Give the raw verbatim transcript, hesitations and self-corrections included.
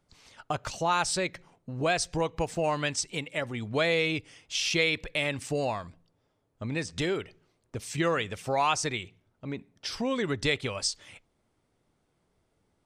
A classic Westbrook performance in every way, shape, and form. I mean, this dude, the fury, the ferocity. I mean, truly ridiculous.